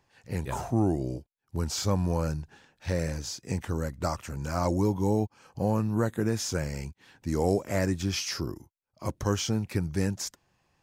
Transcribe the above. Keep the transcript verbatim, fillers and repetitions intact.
and yeah. cruel when someone has incorrect doctrine. Now, I will go on record as saying the old adage is true. A person convinced